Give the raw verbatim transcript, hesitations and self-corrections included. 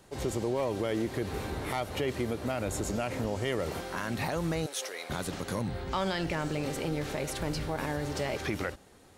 of the world where you could have J P McManus as a national hero. And how mainstream has it become? Online gambling is in your face twenty-four hours a day. People are